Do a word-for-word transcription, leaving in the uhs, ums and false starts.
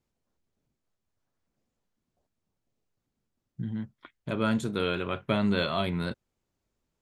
Hı hı. Ya bence de öyle. Bak ben de aynı